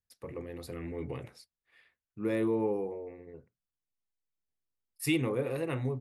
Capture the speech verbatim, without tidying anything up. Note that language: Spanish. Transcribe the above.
por lo menos eran muy buenas. Luego, sí, novelas eran muy